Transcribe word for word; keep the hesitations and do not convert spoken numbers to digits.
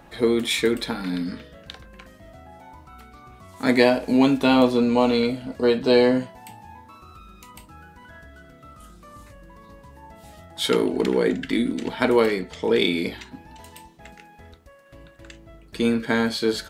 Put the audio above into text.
Code Showtime. I got one thousand money right there. So what do I do? How do I play? Game passes,